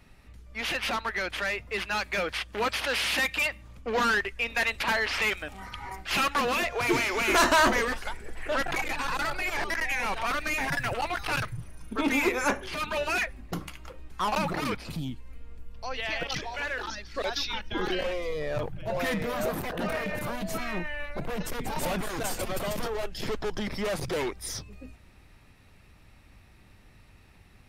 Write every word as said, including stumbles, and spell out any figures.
You said summer goats, right? Is not goats. What's the second word in that entire statement? Summer what? Wait, wait, wait. wait re repeat. I don't think I heard it enough. I don't think I heard it. One more time. Repeat it. Summer what? Oh, goats. Oh, yeah, it's better. Yeah. Okay, girls, I fucking play three two. I play two two. One second, another one triple D P S goats.